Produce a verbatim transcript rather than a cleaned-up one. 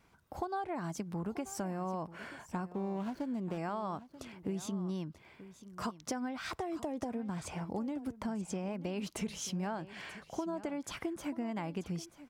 코너를 아직 모르겠어요. 라고 하셨는데요. 의식님, 걱정을 하덜덜덜을 마세요. 오늘부터 이제 매일 들으시면 코너들을 차근차근 알게 되시,